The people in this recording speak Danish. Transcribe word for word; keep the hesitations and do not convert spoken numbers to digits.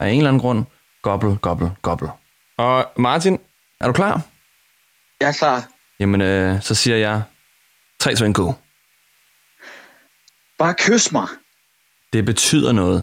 af en eller anden grund, gobbel, gobbel, gobbel. Og Martin, er du klar? Jeg er klar. Jamen, øh, så siger jeg tre, to, en, go. Bare kys mig. Det betyder noget.